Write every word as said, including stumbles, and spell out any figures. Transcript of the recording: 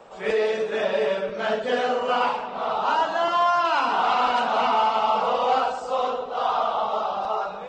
في ذمة الرحمن هذا هو السلطان